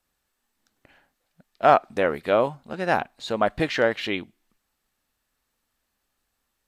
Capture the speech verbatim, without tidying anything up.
Oh, there we go. Look at that. So my picture actually